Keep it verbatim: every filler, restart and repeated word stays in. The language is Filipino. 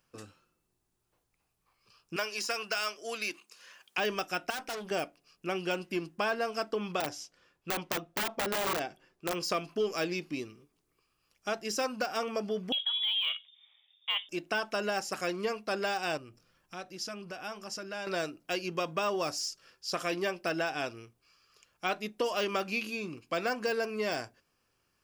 ng isang daang ulit ay makatatanggap ng gantimpalang katumbas ng pagpapalaya ng sampung alipin. At isang daang mabubuhay itatala sa kanyang talaan, at isang daang kasalanan ay ibabawas sa kanyang talaan. At ito ay magiging pananggalang niya